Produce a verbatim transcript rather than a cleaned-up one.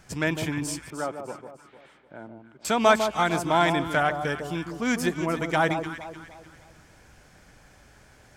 mentions throughout the book. Um, so much on his mind, in fact, that he includes it in one of the guiding